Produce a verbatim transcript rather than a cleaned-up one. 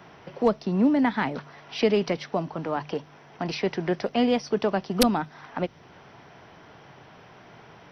Kuwa kinyume na hayo, sheria itachukua mkondo wake. Mwandishi wetu Doto Elias kutoka Kigoma ame